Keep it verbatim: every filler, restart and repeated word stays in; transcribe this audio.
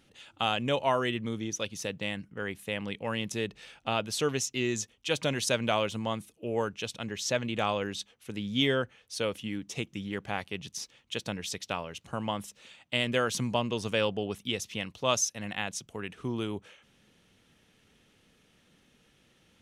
Uh, no R-rated movies, like you said, Dan, very family-oriented. Uh, the service is just under seven dollars a month or just under seventy dollars for the year. So if you take the year package, it's just under six dollars per month. And there are some bundles available with E S P N Plus and an ad-supported Hulu.